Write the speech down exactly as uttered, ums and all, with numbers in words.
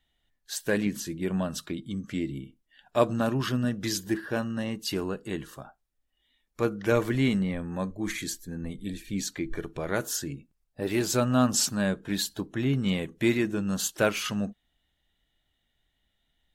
столице Германской империи, обнаружено бездыханное тело эльфа. Под давлением могущественной эльфийской корпорации резонансное преступление передано старшему